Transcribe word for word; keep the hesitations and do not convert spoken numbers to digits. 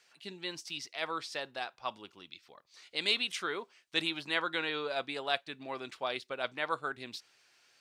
convinced he's ever said that publicly before. It may be true that he was never going to uh, be elected more than twice, but I've never heard him